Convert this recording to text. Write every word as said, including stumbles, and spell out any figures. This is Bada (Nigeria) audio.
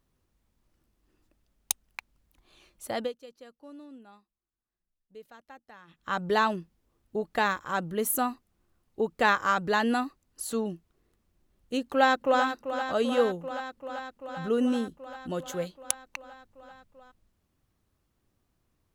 Sabececekununu befatata ablan, uka ablesan, uka ablanan su, iklua-klua oyo bluni mochwe.